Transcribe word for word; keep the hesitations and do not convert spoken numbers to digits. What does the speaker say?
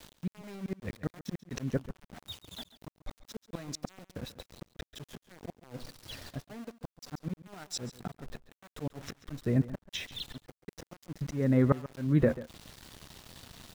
frequency and pitch to D N A rather than read it.